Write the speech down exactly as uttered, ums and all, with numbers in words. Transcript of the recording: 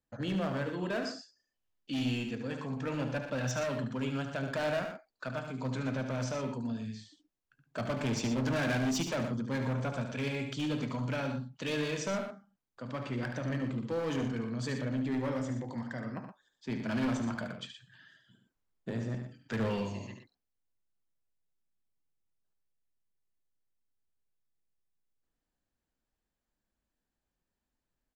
las mismas verduras y te podés comprar una tapa de asado que por ahí no es tan cara. Capaz que encontré una tapa de asado como de... Capaz que si encontré una grandecita, pues te pueden cortar hasta tres kilos, te compras tres de esas, capaz que gastas menos que el pollo, pero no sé, para mí que igual va a ser un poco más caro, ¿no? Sí, para mí va a ser más caro, chucho. Sí, sí, Sí, sí, Pero... sí.